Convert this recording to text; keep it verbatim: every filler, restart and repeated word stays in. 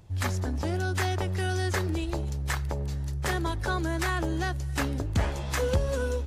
Just a little baby girl is in need. Am I coming out of left field? Ooh.